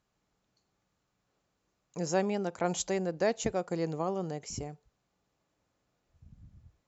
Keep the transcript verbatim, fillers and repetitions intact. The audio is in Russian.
замена кронштейна датчика коленвала нексия